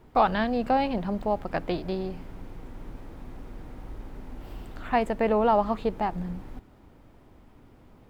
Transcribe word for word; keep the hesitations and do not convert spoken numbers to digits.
ก่อนหน้านี้ก็เห็นทำตัวปกติดีใครจะไปรู้เราว่าเขาคิดแบบนั้น